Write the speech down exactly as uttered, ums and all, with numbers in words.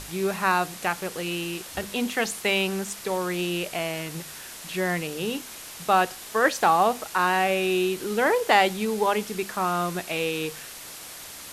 You have definitely an interesting story and journey. But first off, I learned that you wanted to become a